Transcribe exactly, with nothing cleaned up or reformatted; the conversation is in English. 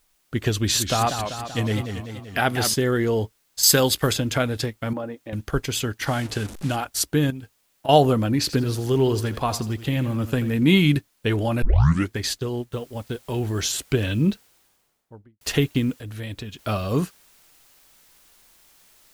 because we stopped, we stopped in a adversarial salesperson trying to take my money and purchaser trying to not spend all their money, spend as little as they possibly can on the thing they need. They want it. They still don't want to overspend or be taken advantage of.